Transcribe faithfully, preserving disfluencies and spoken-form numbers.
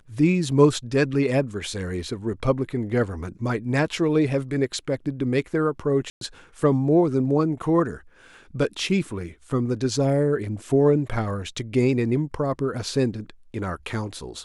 These most deadly adversaries of Republican government might naturally have been expected to make their approaches from more than one quarter, but chiefly from the desire in foreign powers to gain an improper ascendant in our councils.